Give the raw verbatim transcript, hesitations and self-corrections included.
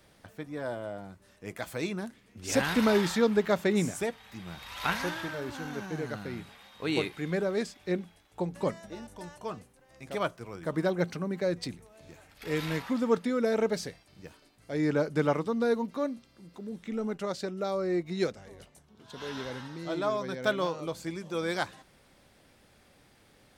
La feria eh, Cafeína. Ya. Séptima edición de Cafeína. Séptima. Ah. Séptima edición de Feria Cafeína. Oye. Por primera vez en Concón. En Concón. ¿En Cap- qué parte, Rodrigo? Capital gastronómica de Chile. Ya. En el Club Deportivo de la R P C. Ya. Ahí de la, de la rotonda de Concón, como un kilómetro hacia el lado de Quillota. Digamos. Se puede llegar en mil. Al lado donde están los, los cilindros de gas.